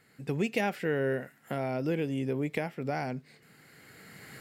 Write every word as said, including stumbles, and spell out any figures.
the week after, uh, literally the week after that,